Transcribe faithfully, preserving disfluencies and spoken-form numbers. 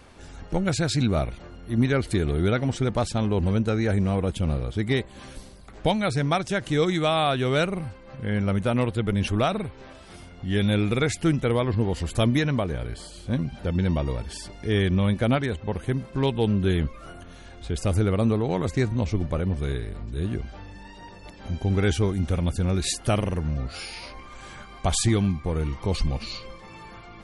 Póngase a silbar y mire al cielo y verá cómo se le pasan los noventa días y no habrá hecho nada. Así que póngase en marcha, que hoy va a llover en la mitad norte peninsular y en el resto intervalos nubosos, también en Baleares, ¿eh? también en Baleares. Eh, no en Canarias, por ejemplo, donde se está celebrando, luego a las diez nos ocuparemos de, de ello, un congreso internacional Starmus, pasión por el cosmos.